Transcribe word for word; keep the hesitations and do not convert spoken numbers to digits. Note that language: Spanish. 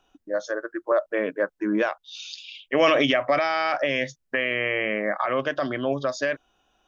y hacer este tipo de, de actividad. Y bueno, y ya para este, algo que también me gusta hacer